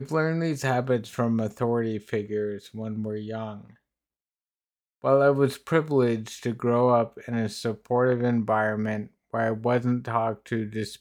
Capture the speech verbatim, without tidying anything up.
learn these habits from authority figures when we're young. While I was privileged to grow up in a supportive environment where I wasn't taught to dis-